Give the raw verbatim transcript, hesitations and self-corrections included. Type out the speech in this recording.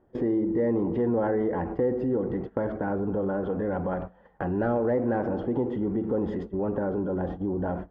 say then in January at thirty or thirty-five thousand dollars or thereabout, and now right now as I'm speaking to you, Bitcoin is sixty-one thousand dollars, you would have